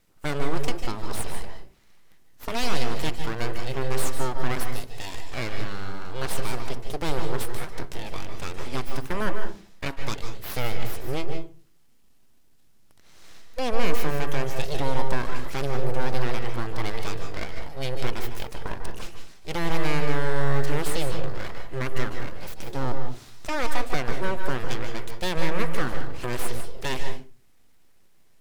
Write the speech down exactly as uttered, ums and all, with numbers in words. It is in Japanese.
あの、結構面白い。それ以外も結構なんかいろんな思考を凝らしていて、あの、面白いデッキでのスタート系だみたいなやつとかもあったりするんですよね。で、まあそんな感じでいろいろと他にも無料でなれるコントロみたいなのがウィンプラスっていうところとかいろいろなあの楽しいものがマカオなんですけど、今日はちょっとあの香港ではなくて、まあ、マカオの話で、